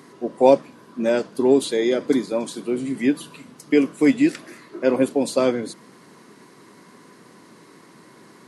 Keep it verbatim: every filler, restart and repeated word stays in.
o C O P, né, trouxe aí à prisão esses dois indivíduos que, pelo que foi dito, eram responsáveis